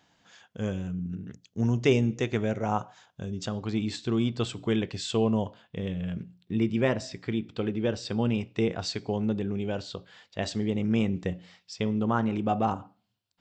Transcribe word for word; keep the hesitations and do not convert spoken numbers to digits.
ehm, un utente che verrà, eh, diciamo così, istruito su quelle che sono ehm, le diverse cripto, le diverse monete a seconda dell'universo. Cioè adesso mi viene in mente, se un domani Alibaba